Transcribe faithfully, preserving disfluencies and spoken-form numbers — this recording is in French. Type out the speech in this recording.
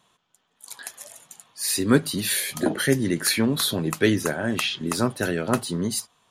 Ses motifs de prédilection sont les paysages, les intérieurs intimistes,